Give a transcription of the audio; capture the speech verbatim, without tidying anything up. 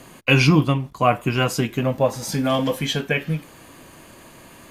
ajuda-me, claro que eu já sei que eu não posso assinar uma ficha técnica